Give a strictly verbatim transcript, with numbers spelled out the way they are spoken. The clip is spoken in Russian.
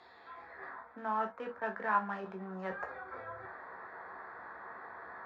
ну а ты программа или нет